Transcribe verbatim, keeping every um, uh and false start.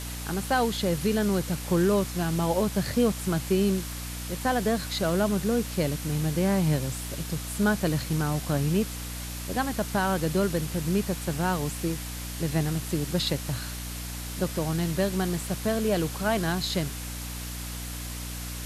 המסע הוא שהביא לנו את הקולות והמראות הכי עוצמתיים, יצא לדרך כשהעולם עוד לא עיכל את מימדי ההרס, את עוצמת הלחימה האוקראינית, וגם את הפער הגדול בין תדמית הצבא הרוסי לבין המציאות בשטח. דוקטור רונן ברגמן מספר לי על אוקראינה ש...